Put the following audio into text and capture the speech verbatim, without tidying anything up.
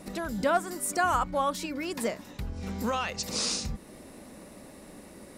doesn't stop while she reads it. Right.